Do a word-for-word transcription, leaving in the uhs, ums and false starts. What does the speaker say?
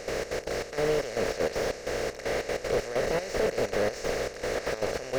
I need answers. If red guys are dangerous, how come we